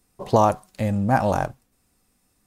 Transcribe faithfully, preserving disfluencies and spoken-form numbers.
plot in MATLAB.